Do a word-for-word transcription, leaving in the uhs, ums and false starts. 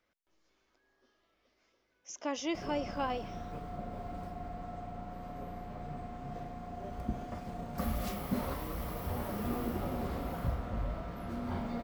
скажи хай хай